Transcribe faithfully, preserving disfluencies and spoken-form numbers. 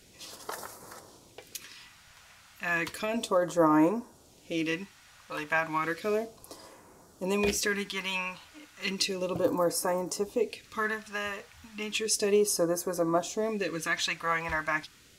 Uh, contour drawing, hated, really bad watercolor. And then we started getting into a little bit more scientific part of the nature studies. So this was a mushroom that was actually growing in our backyard.